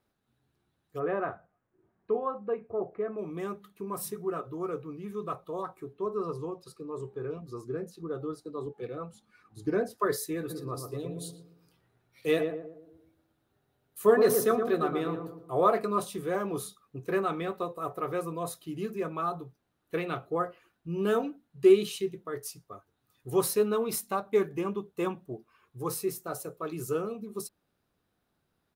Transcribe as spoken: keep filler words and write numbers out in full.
Galera, todo e qualquer momento que uma seguradora do nível da Tóquio, todas as outras que nós operamos, as grandes seguradoras que nós operamos, os grandes parceiros que nós temos, é fornecer um treinamento. A hora que nós tivermos um treinamento através do nosso querido e amado Treinacor, não deixe de participar. Você não está perdendo tempo, você está se atualizando e você